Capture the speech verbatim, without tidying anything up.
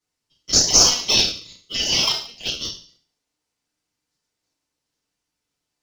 especialment la reina Putri.